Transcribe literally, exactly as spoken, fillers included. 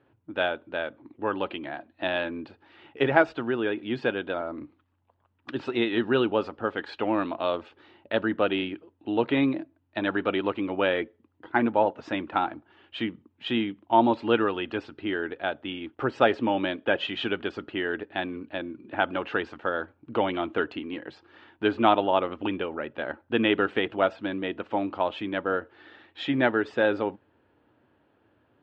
that that we're looking at, and it has to really, like you said it, um, it's it really was a perfect storm of everybody looking and everybody looking away, kind of all at the same time. She she almost literally disappeared at the precise moment that she should have disappeared, and, and have no trace of her going on thirteen years. There's not a lot of window right there. The neighbor, Faith Westman, made the phone call. She never, she never says, oh,